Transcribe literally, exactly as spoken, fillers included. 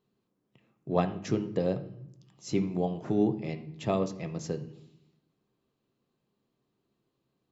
Wang Chunde, Sim Wong Hoo and Charles Emmerson.